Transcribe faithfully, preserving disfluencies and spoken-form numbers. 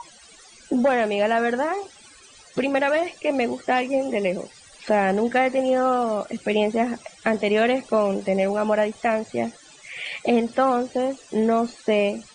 Bueno, amiga, la verdad, primera vez que me gusta alguien de lejos. O sea, nunca he tenido experiencias anteriores con tener un amor a distancia. Entonces, no sé